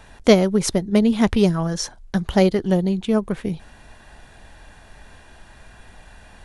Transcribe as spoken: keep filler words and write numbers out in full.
There we spent many happy hours and played at learning geography.